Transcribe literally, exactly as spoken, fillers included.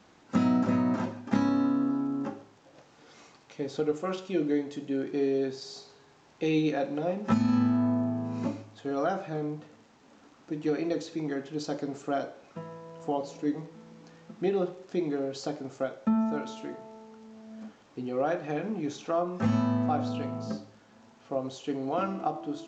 Okay, so the first key we're going to do is A at nine. So your left hand, put your index finger to the second fret, fourth string, middle finger, second fret, third string. In your right hand, you strum five strings, from string one up to